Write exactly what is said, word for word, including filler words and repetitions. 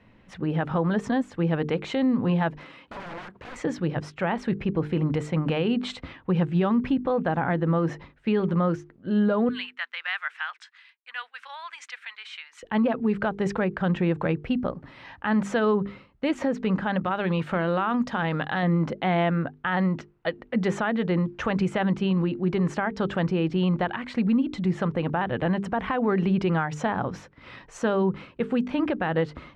We have homelessness, we have addiction, we have workplaces, we have stress, we have people feeling disengaged, we have young people that are the most, feel the most lonely that they've ever felt. You know, we've all these different issues, and yet we've got this great country of great people. And so this has been kind of bothering me for a long time, and um, and I decided in twenty seventeen, we, we didn't start till twenty eighteen, that actually we need to do something about it, and it's about how we're leading ourselves. So if we think about it,